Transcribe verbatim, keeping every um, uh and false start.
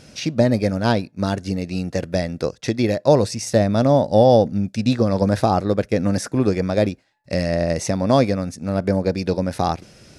Capisci bene che non hai margine di intervento, cioè dire o lo sistemano o mh, ti dicono come farlo, perché non escludo che magari eh, siamo noi che non, non abbiamo capito come farlo.